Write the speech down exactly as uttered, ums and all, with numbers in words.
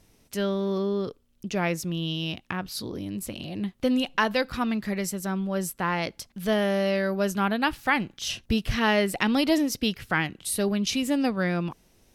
still drives me absolutely insane. Then the other common criticism was that there was not enough French because Emily doesn't speak French. So when she's in the room,